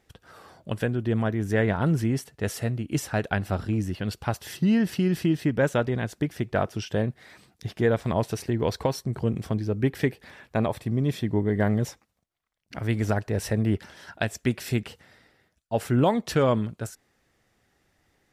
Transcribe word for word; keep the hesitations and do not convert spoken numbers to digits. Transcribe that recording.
Und wenn du dir mal die Serie ansiehst, der Sandy ist halt einfach riesig und es passt viel, viel, viel, viel besser, den als Big Fig darzustellen. Ich gehe davon aus, dass Lego aus Kostengründen von dieser Big Fig dann auf die Minifigur gegangen ist. Aber wie gesagt, der Sandy als Big Fig auf Long Term, das